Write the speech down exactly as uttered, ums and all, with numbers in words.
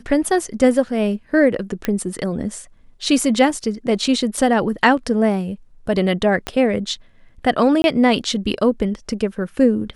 Princess Desirée heard of the prince's illness. She suggested that she should set out without delay, but in a dark carriage, that only at night should be opened to give her food.